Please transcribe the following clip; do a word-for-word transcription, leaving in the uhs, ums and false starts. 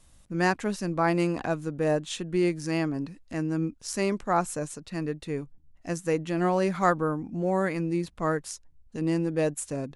The mattress and binding of the bed should be examined and the same process attended to, as they generally harbor more in these parts than in the bedstead.